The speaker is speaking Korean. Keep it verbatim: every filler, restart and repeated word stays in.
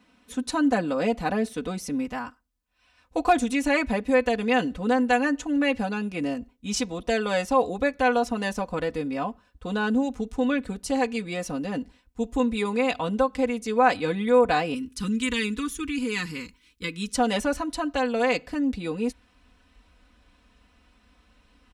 수천 달러에 달할 수도 있습니다. 호컬 주지사의 발표에 따르면 도난당한 촉매 변환기는 이십오 달러에서 오백 달러 선에서 거래되며 도난 후 부품을 교체하기 위해서는 부품 비용의 언더캐리지와 연료 라인, 전기 라인도 수리해야 해 약 이천에서 삼천 달러의 큰 비용이